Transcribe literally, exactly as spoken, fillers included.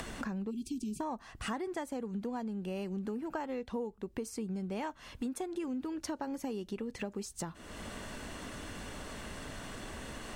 강도를 찾아서 바른 자세로 운동하는 게 운동 효과를 더욱 높일 수 있는데요. 민찬기 운동 처방사 얘기로 들어보시죠.